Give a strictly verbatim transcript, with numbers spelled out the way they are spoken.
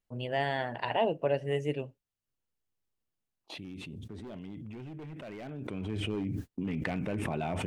comida árabe, por así decirlo. Sí, sí, pues sí, a mí, yo soy vegetariano, entonces soy, me encanta el falafel,